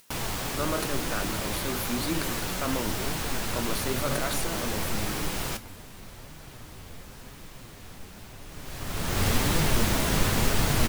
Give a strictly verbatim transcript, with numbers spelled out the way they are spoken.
No amargueu tant, el seu físic està molt bé, com la seva caça a la família.